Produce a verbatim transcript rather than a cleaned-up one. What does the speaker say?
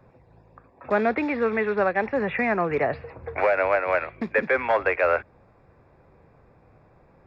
Quan no tinguis dos mesos de vacances, això ja no ho diràs. Bueno, bueno, bueno. Depèn molt de cada...